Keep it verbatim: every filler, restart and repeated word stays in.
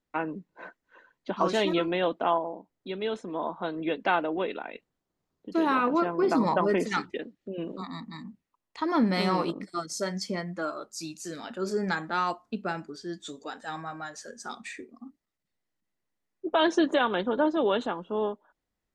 安，就好像也没有到，也没有什么很远大的未来。对啊，为为什么会这样？嗯嗯嗯嗯，他们没有一个升迁的机制嘛？嗯、就是难道一般不是主管这样慢慢升上去吗？一般是这样没错，但是我想说，